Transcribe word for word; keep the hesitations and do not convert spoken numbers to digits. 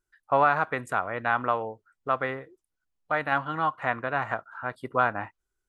เพราะว่าถ้าเป็นสระว่ายน้ำเราเราไปว่ายน้ำข้างนอกแทนก็ได้ครับถ้าคิดว่านะ